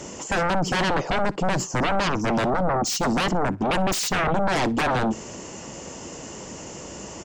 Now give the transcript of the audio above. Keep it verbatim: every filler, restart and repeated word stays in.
Fehhmen kra lḥun akken ad frun iɣeḍlanen n usider mebla ma ssaɛlen iɛeggalen.